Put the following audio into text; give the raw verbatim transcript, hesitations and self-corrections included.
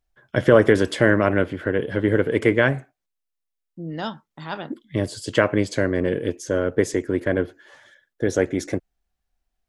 I feel like there's a term, I don't know if you've heard it. Have you heard of Ikigai? No, I haven't. Yeah, it's just a Japanese term, and it, it's uh, basically kind of, there's like these